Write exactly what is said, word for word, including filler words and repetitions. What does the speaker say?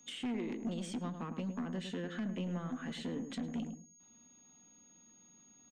去你喜欢滑冰滑的是旱冰吗？还是真冰？